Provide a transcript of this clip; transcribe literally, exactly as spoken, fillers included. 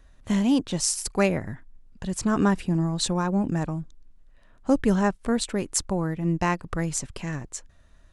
That ain't just square, but it's not my funeral, so I won't meddle. Hope you'll have first-rate sport and bag a brace of cats.